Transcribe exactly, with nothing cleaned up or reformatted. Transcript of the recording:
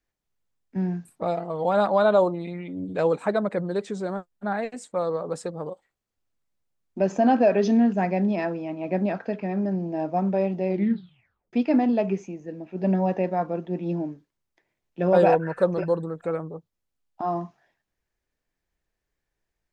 امم. ف... وانا وانا لو لو الحاجه ما كملتش زي ما انا عايز فبسيبها بقى. بس انا ذا اوريجينالز عجبني قوي، يعني عجبني اكتر كمان من فامباير دايريز. في كمان ليجاسيز المفروض ان هو تابع برضو ليهم، اللي هو بقى. ايوه، مكمل برضو للكلام ده. اه.